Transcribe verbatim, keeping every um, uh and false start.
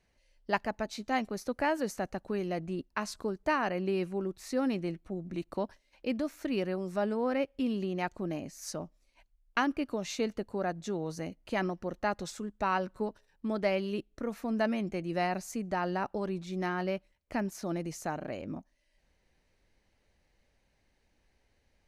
La capacità in questo caso è stata quella di ascoltare le evoluzioni del pubblico ed offrire un valore in linea con esso, anche con scelte coraggiose che hanno portato sul palco modelli profondamente diversi dalla originale canzone di Sanremo.